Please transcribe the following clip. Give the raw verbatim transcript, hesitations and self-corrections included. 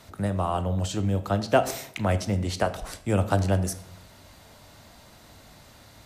ね、まあ、あの面白みを感じた、まあ、いちねんでしたというような感じなんです